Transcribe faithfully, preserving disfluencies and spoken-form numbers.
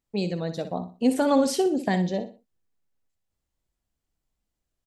miydim acaba? İnsan alışır mı sence?